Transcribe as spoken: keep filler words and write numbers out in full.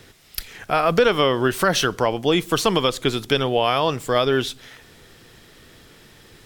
Uh, a bit of a refresher probably for some of us because it's been a while, and for others